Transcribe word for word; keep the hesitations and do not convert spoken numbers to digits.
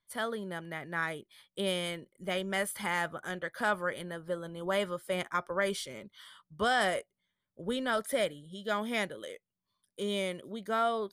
telling them that night, and they must have undercover in the Villanueva fan operation. But we know Teddy, he gonna handle it. And we go